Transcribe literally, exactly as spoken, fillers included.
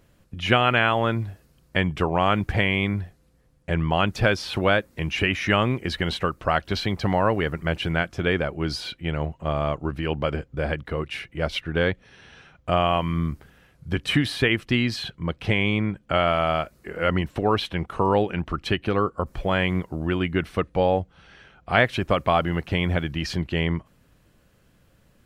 John Allen and Daron Payne and Montez Sweat and Chase Young is going to start practicing tomorrow. We haven't mentioned that today. That was, you know, uh, revealed by the, the head coach yesterday. Um, the two safeties, McCain, uh, I mean, Forrest and Curl in particular, are playing really good football. I actually thought Bobby McCain had a decent game.